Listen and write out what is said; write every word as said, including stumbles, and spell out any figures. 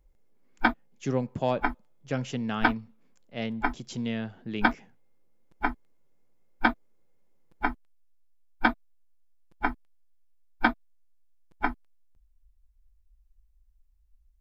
Jurong Port, Junction nine, and Kitchener Link.